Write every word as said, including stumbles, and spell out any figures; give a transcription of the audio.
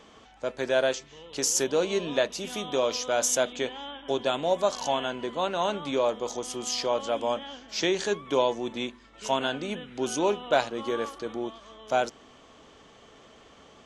و پدرش که صدای لطیفی داشت و از سبک قدما و خوانندگان آن دیار به خصوص شادروان شیخ داوودی خواننده بزرگ بهره گرفته بود، فرزند